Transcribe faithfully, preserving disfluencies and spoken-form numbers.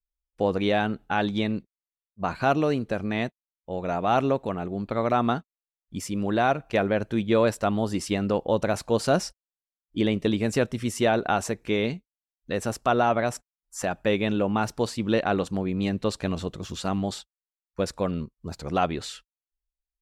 podrían alguien bajarlo de internet o grabarlo con algún programa y simular que Alberto y yo estamos diciendo otras cosas, y la inteligencia artificial hace que esas palabras se apeguen lo más posible a los movimientos que nosotros usamos pues con nuestros labios.